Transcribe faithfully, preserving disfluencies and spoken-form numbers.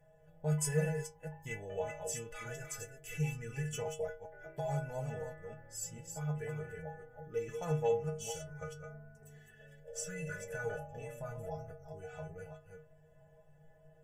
或者一夜和趙太一齊奇妙的作為，待我們使巴比倫嘅王離開我們上去。西底家王呢番話背後呢，